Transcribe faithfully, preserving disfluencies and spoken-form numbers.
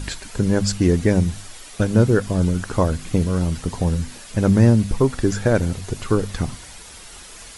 to Nevsky again. Another armored car came around the corner, and a man poked his head out of the turret top.